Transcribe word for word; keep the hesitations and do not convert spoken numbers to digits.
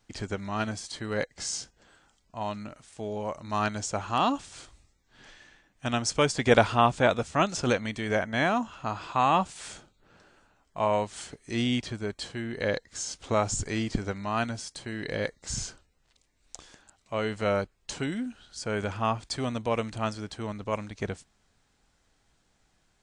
to the minus two x on four minus a half. And I'm supposed to get a half out the front, so let me do that now. A half of e to the two x plus e to the minus two x over two. So the half, two on the bottom times with the two on the bottom to get a